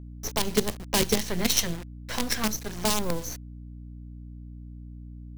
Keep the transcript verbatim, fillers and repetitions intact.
By, de by definition, contrasted vowels